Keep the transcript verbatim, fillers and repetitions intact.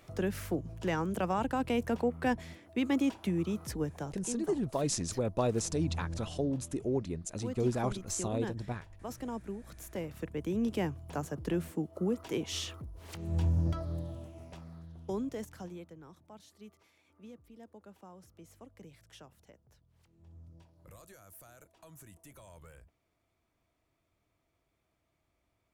Trüffel. Leandra Varga geht schauen, wie man die teure Zutat Consider the devices whereby the stage actor holds the audience as he goes out at the side and the back. Was genau braucht es denn für Bedingungen, dass ein Trüffel gut ist? Und eskaliert der Nachbarstreit, wie Pfeilenbogenfalls bis vor Gericht geschafft hat. Radio F R am Freitagabend.